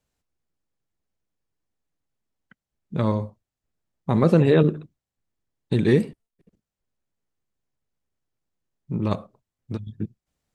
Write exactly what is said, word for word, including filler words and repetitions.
اه. عامة هي ال- الايه؟ لا. ده